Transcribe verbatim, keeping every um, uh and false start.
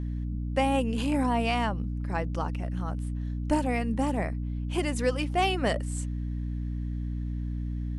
"Bang, here I am!" cried Blockhead Hans. "Better and better! It is really famous!"